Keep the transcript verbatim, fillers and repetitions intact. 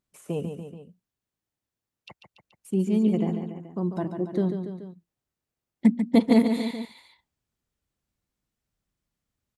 Sí, Sí, señora, comparto todo.